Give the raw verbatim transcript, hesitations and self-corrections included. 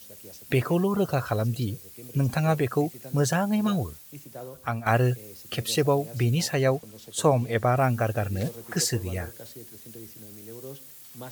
बेखौल' रोखा खालामदि नोंथाङा बेखौ मोजाङै मावो। आं आरो खेबसेबाव बेनि सायाव सम एबा रां गारगारनो गोसो गैया।